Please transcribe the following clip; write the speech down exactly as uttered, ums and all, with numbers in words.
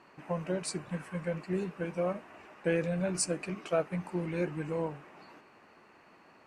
Compounded significantly by the diurnal cycle trapping cool air below.